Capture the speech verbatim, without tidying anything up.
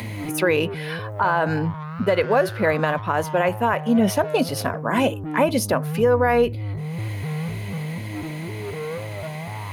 three, um, that it was perimenopause, but I thought, you know, something's just not right. I just don't feel right.